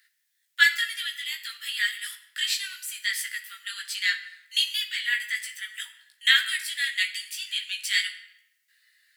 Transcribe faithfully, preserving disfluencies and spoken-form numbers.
పంతొమ్మిది వందల తొంభై ఆరులో కృష్ణవంశీ దర్శకత్వంలో వచ్చిన నిన్నే పెళ్లాడతా చిత్రంలో నాగార్జున నటించి నిర్మించారు.